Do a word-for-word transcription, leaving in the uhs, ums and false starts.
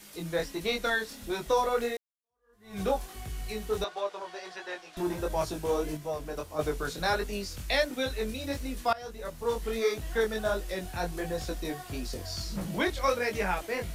Investigators will thoroughly look into the bottom of the incident, including the possible involvement of other personalities, and will immediately file the appropriate criminal and administrative cases, which already happened.